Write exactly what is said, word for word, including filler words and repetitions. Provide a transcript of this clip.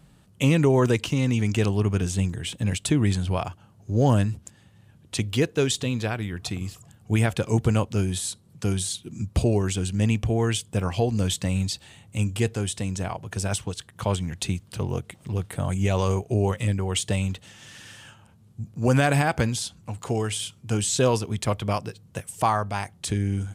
and or they can even get a little bit of zingers. And there's two reasons why. One, to get those stains out of your teeth, we have to open up those those pores, those mini pores that are holding those stains, and get those stains out, because that's what's causing your teeth to look look uh, yellow or and or stained. When that happens, of course, those cells that we talked about that, that fire back to